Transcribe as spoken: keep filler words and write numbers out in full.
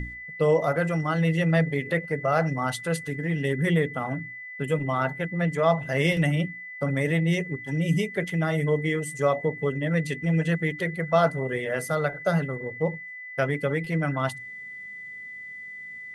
तो अगर जो मान लीजिए मैं बीटेक के बाद मास्टर्स डिग्री ले भी लेता हूँ, तो जो मार्केट में जॉब है ही नहीं, तो मेरे लिए उतनी ही कठिनाई होगी उस जॉब को खोजने में जितनी मुझे बीटेक के बाद हो रही है। ऐसा लगता है लोगों को कभी कभी कि मैं मास्टर